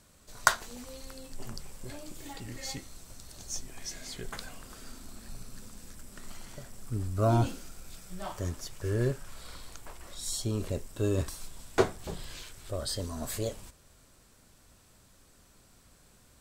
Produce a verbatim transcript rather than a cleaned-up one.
Ici, tirer sa suite. Bon, un petit peu. Si je peux passer mon fil.